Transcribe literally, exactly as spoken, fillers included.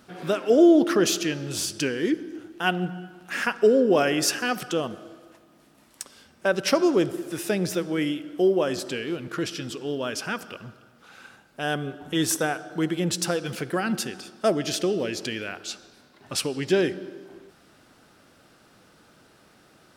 that all Christians do and ha- always have done. Uh, the trouble with the things that we always do and Christians always have done um, is that we begin to take them for granted. Oh, we just always do that. That's what we do.